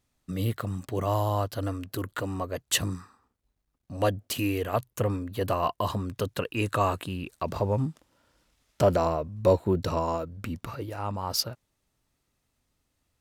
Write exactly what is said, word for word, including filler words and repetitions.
मेकं पुरातनं दुर्गम् अगच्छम्, मध्येरात्रं यदा अहं तत्र एकाकी अभवम् तदा बहुधा बिभयामास।